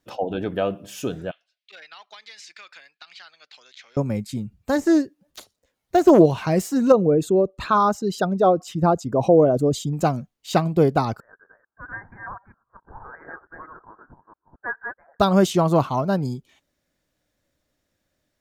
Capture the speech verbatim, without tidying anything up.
投的就比较顺这样。对，然后关键时刻可能当下那个投的球都没进，但是但是我还是认为说他是相较其他几个后卫来说心脏相对大，当然会希望说好，那你